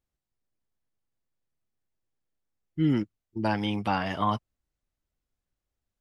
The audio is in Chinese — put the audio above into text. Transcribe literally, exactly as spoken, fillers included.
嗯，明白明白哦。